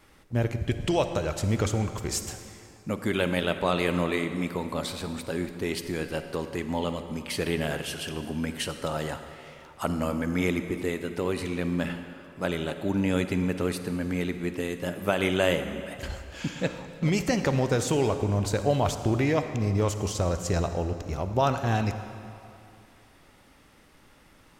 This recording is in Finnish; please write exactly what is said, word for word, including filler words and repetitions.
merkitty tuottajaksi Mikko Sundqvist? No kyllä meillä paljon oli Mikon kanssa semmoista yhteistyötä, että oltiin molemmat mikserin ääressä silloin kun miksataan ja annoimme mielipiteitä toisillemme. Välillä kunnioitimme toistemme mielipiteitä, välillä emme. Mitenkä muuten sulla, kun on se oma studio, niin joskus sä olet siellä ollut ihan vaan ääni